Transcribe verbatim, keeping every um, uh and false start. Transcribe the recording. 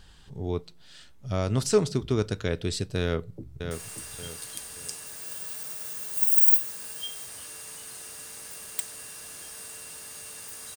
Вот. Но в целом структура такая, то есть это...